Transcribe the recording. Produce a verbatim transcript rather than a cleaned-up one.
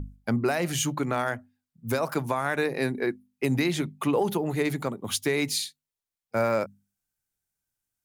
En blijven zoeken naar welke waarden. In, in deze klote omgeving kan ik nog steeds uh,